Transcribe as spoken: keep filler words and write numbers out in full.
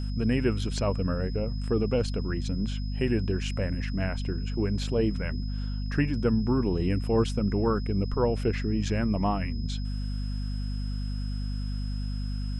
The natives of South America, for the best of reasons, hated their Spanish masters who enslaved them, treated them brutally, and forced them to work in the pearl fisheries and the mines.